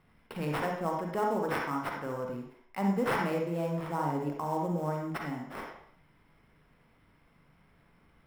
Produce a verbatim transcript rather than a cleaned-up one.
Kesa felt a double responsibility, and this made the anxiety all the more intense.